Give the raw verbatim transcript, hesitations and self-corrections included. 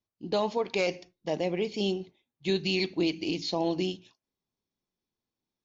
Don't forget that everything you deal with is only